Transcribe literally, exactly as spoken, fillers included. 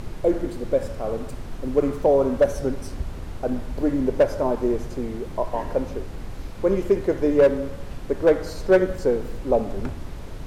open to the best talent and winning foreign investment and bringing the best ideas to our, our country. When you think of the um, the great strengths of London,